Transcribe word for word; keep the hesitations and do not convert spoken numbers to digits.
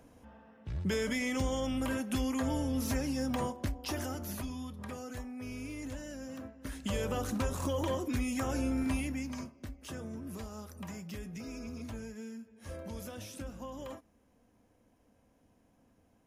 ببین عمر دو روزه ما چقدر زود داره میره، یه وقت به خواب میای میبینی که اون وقت دیگه دیره. گذشته ها